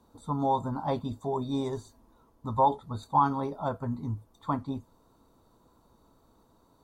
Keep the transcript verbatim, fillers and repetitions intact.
For more than eighty-four years, the vault was finally opened in twenty